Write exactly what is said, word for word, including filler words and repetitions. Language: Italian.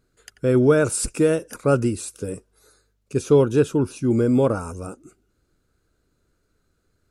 Ewerske Hradište, che sorge sul fiume Morava.